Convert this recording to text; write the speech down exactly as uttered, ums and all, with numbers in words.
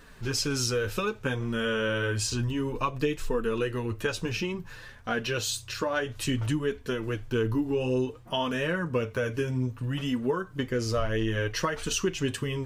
This is uh, Philip, and uh, this is a new update for the Lego test machine. I just tried to do it uh, with the Google On Air, but that didn't really work because I uh, tried to switch between